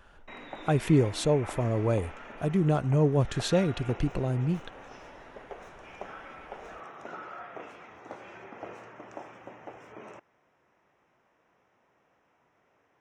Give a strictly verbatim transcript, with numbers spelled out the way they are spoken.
I feel so far away. I do not know what to say to the people I meet.